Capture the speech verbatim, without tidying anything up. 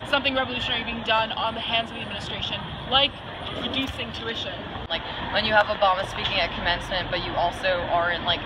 something revolutionary being done on the hands of the administration, like reducing tuition. Like when you have Obama speaking at commencement, but you also are in like